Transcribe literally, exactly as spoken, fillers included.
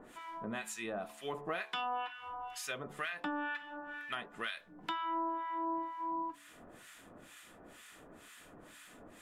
And that's the uh, fourth fret, seventh fret, ninth fret.